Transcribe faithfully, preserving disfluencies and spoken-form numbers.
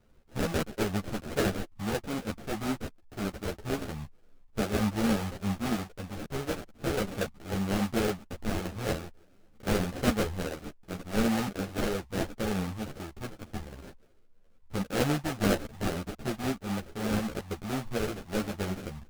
Any disaster, the pigment in the form of the Blue Hills Reservation